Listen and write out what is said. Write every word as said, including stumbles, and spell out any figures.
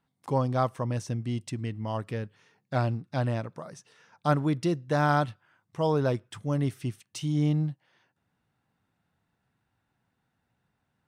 going up from S M B to mid-market and, and enterprise. And we did that probably like twenty fifteen.